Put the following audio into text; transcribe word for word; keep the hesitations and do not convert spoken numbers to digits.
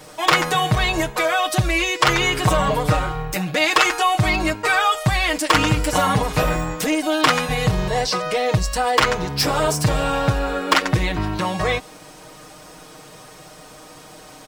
Only don't bring your girl to meet me, cause I'm a flirt. And baby, don't bring your girlfriend to eat, cause I'm a flirt. Please believe it, unless your game is tight and you trust her, then don't bring